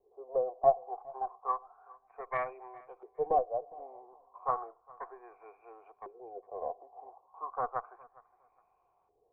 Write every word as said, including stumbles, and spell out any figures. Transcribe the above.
No właśnie w tym to trzeba im jakoś pomagać i sami powiedzieć, że, że, że powinny to robić. Córka zawsze się